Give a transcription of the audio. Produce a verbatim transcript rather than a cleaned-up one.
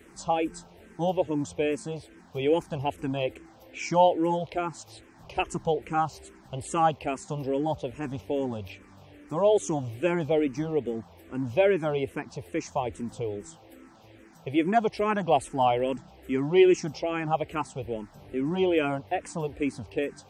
tight, overhung spaces where you often have to make short roll casts, catapult casts and side casts under a lot of heavy foliage. They're also very, very durable and very, very effective fish fighting tools. If you've never tried a glass fly rod, you really should try and have a cast with one. They really are an excellent piece of kit